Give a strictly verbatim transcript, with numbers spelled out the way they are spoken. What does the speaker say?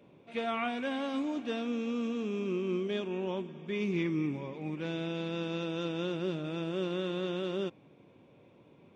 على هدى من ربهم وأولئك